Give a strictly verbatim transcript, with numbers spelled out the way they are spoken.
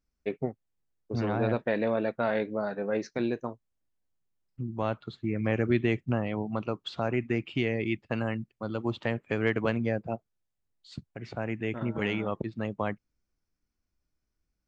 देखूं तो सोचा था हाँ, पहले वाला का एक बार रिवाइज कर लेता हूँ। बात तो सही है, मेरे भी देखना है वो, मतलब सारी देखी है इथन हंट, मतलब उस टाइम फेवरेट बन गया था। पर सारी देखनी पड़ेगी हाँ, वापस, नई पार्ट।